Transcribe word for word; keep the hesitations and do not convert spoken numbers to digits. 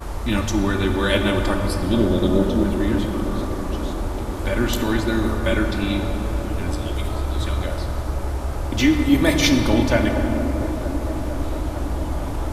you know, to where they were. Ed and I were talking this in the middle, where they were two or three years ago. Just better stories there, a better team, and it's all because of those young guys. You, you mentioned goaltending.